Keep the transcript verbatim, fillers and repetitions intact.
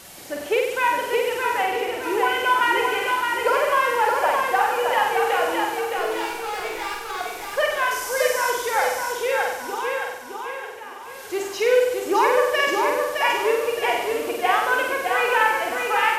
So keep track of this information. If you want to know how to get it, go to my website, w w w dot click on free brochure. Just choose your profession, and you can get it. You can download it for free, guys, and